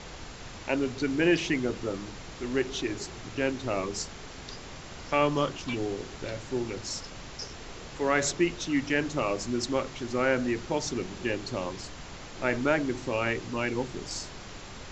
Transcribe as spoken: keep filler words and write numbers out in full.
and the diminishing of them, the riches, the Gentiles, how much more their fullness? For I speak to you Gentiles, inasmuch as I am the apostle of the Gentiles, I magnify mine office.